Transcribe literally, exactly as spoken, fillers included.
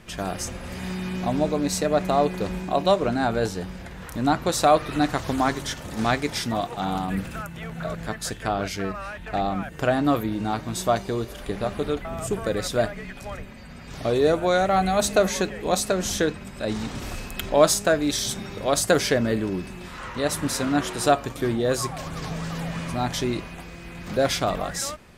Čast. A mogo mi sjebat auto. Ali dobro, nema veze. Jednako se auto nekako magič, magično, um, kako se kaže, um, prenovi nakon svake utrke. Tako da super je sve. A jebo jarane, ostavše, ostavše, aj, ostaviš, ostavše me ljudi. Jesmo se nešto zapetljio jezik. Znači, dešava se.